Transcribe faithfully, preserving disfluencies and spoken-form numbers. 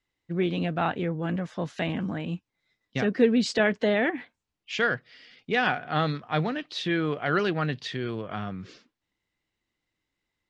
reading about your wonderful family. Yeah. So could we start there? Sure. Yeah. Um, I wanted to, I really wanted to um,